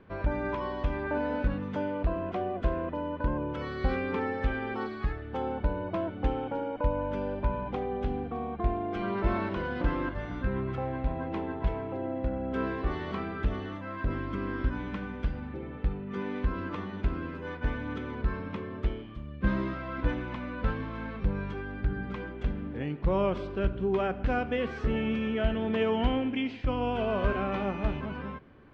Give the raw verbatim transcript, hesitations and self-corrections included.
Encosta tua cabecinha no meu ombro e chora.